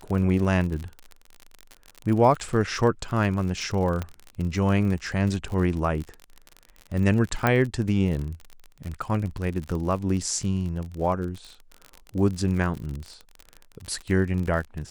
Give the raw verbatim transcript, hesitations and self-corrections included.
when we landed. We walked for a short time on the shore, enjoying the transitory light, and then retired to the inn and contemplated the lovely scene of waters, woods, and mountains, obscured in darkness